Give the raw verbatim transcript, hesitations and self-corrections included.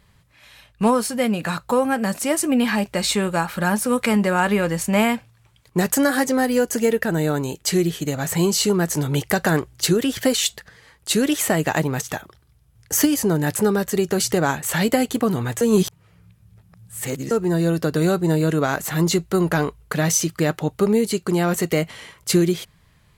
もうすでに学校が夏休みに入った州がフランス語圏ではあるようですね。夏の始まりを告げるかのように、チューリヒでは先週末のみっかかん、チューリヒフェッシュとチューリヒ祭がありました。スイスの夏の祭りとしては最大規模の祭りに、水曜日の夜と土曜日の夜はさんじゅっぷんかん、クラシックやポップミュージックに合わせてチューリヒ